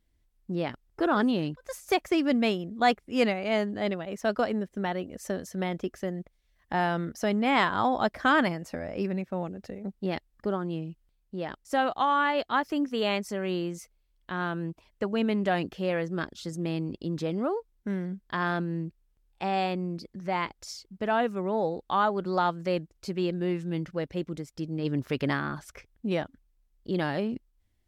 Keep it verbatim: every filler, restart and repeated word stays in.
Yeah. Good on you. What does sex even mean? Like, you know, and anyway, so I got in the thematic so, semantics and um, so now I can't answer it even if I wanted to. Yeah. Good on you. Yeah. So I, I think the answer is um, the women don't care as much as men in general. Mm. Um, and that, but overall, I would love there to be a movement where people just didn't even freaking ask. Yeah. You know,